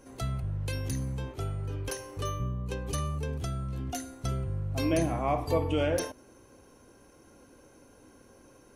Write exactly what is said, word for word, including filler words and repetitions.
हमने half cup जो है